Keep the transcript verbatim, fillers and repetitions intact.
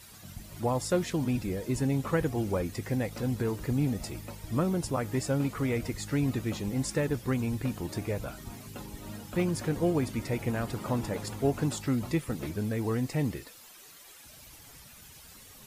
While social media is an incredible way to connect and build community, moments like this only create extreme division instead of bringing people together. Things can always be taken out of context or construed differently than they were intended.